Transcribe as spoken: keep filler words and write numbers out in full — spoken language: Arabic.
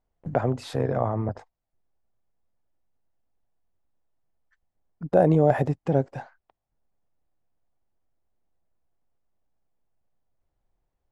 بحب حميد الشاعري أوي عامة. ده أنهي واحد التراك ده؟